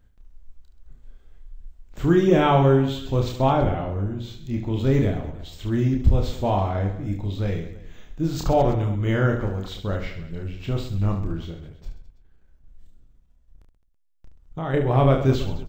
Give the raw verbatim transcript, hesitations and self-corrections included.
Three hours plus five hours equals eight hours. Three plus five equals eight. This is called a numerical expression. There's just numbers in it. All right, well, how about this one?